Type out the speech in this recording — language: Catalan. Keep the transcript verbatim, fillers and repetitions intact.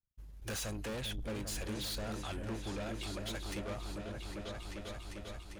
descendeix per inserir-se en l'úvula i quan s'activa